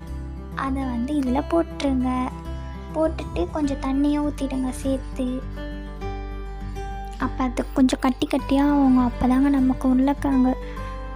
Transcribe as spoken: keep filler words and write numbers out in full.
அதை வந்து இதில் போட்டுருங்க. போட்டுட்டு கொஞ்சம் தண்ணியை ஊற்றிடுங்க சேர்த்து. அப்போ அது கொஞ்சம் கட்டி கட்டியாக ஆகும். அப்போ தாங்க நமக்கு உருளைக்கிழங்கு